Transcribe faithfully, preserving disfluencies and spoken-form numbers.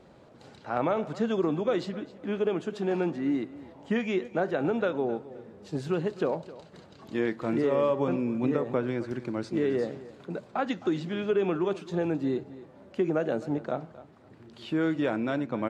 다만 구체적으로 누가 이십일 그램을 추천했는지 기억이 나지 않는다고 진술을 했죠. 예, 간사본 예, 문답 예, 과정에서 그렇게 말씀드렸습니다. 예, 예. 근데 아직도 이십일 그램을 누가 추천했는지 기억이 나지 않습니까? 기억이 안 나니까 말